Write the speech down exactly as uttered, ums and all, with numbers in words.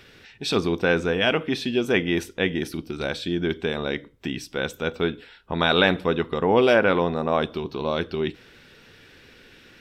És azóta ezzel járok, és így az egész, egész utazási idő tényleg tíz perc. Tehát, hogy ha már lent vagyok a rollerrel, onnan ajtótól ajtóig